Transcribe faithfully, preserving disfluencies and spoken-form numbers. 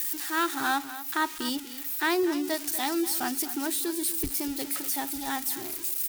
Haha, Happy, hundertdreiundzwanzig möchte sich bitte im Sekretariat melden.